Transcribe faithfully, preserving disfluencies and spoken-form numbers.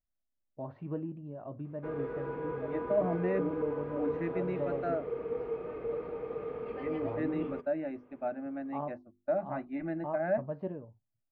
Possible ही नहीं है। अभी मैंने रिसेंटली ये न्यूज़ तो सुनी, हमें दो लोगों ने मुझे भी उस नहीं जगह पता। पे। ये मुझे नहीं वही, पता, या इसके बारे में मैं नहीं कह आप सकता। हाँ, आप ये मैंने आप कहा है। समझ रहे हो?